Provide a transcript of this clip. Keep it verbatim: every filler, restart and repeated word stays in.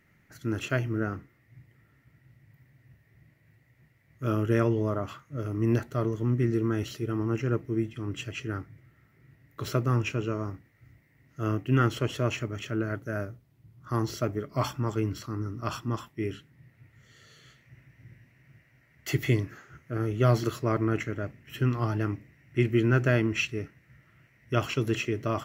çəkmirəm. Real olaraq minnətdarlığımı bildirmək istəyirəm. Ona görə bu videonu çəkirəm. Qısa danışacağım. Dünən sosial şəbəkələrdə hansısa bir axmaq insanın, axmaq bir tipin yazdıqlarına görə bütün aləm bir-birinə dəymişdi. Yaxşıdır ki, daxil